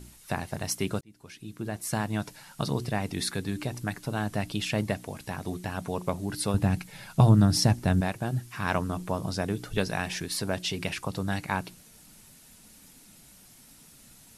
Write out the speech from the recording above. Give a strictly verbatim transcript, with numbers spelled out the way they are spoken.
Felfedezték a titkos épületszárnyat, az ott rejtőzködőket megtalálták és egy deportáló táborba hurcolták, ahonnan szeptemberben, három nappal azelőtt, hogy az első szövetséges katonák át